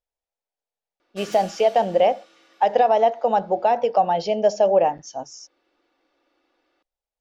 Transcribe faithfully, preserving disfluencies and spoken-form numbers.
Llicenciat en Dret, ha treballat com a advocat i com a agent d'assegurances.